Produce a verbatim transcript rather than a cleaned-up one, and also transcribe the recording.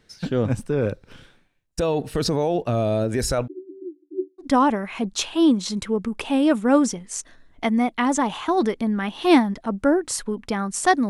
Sure. Let's do it. So, first of all, uh, this album... daughter had changed into a bouquet of roses, and that as I held it in my hand, a bird swooped down suddenly